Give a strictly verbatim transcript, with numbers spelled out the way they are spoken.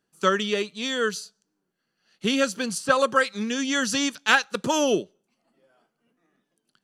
thirty-eight years. He has been celebrating New Year's Eve at the pool.